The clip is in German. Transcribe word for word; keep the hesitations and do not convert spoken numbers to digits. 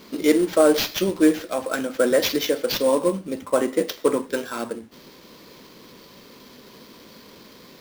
ebenfalls Zugriff auf eine verlässliche Versorgung mit Qualitätsprodukten haben.